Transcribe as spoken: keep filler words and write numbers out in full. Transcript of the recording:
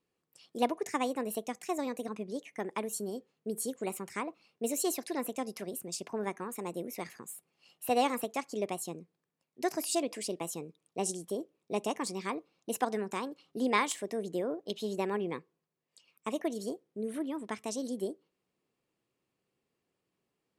Il a beaucoup travaillé dans des secteurs très orientés grand public, comme Allociné, Mythique ou La Centrale, mais aussi et surtout dans le secteur du tourisme, chez Promo Vacances, Amadeus ou Air France. C'est d'ailleurs un secteur qui le passionne. D'autres sujets le touchent et le passionnent. L'agilité, la tech en général, les sports de montagne, l'image, photo, vidéo, et puis évidemment l'humain. Avec Olivier, nous voulions vous partager l'idée